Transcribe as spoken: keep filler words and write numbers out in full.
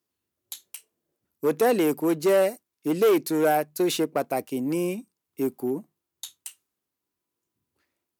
Hòtẹ́ẹ̀lì Èkó jẹ́ ilé ìtura tó ṣe pàtàkì ní Èkó.